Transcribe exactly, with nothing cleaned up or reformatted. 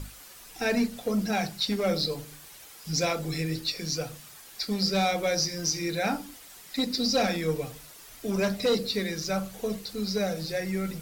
ariko nta kibazo nzaguherekeza tuzabaza inzira ntituzayoba uratekereza ko tuzajyayo